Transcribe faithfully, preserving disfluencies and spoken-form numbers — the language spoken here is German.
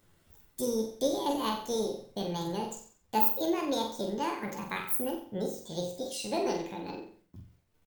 Die D L R G bemängelt, dass immer mehr Kinder und Erwachsene nicht richtig schwimmen können.